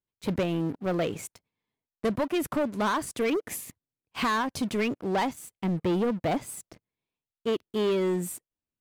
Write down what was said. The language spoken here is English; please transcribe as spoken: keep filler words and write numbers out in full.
to being released. The book is called Last Drinks, How to Drink Less and Be Your Best. It is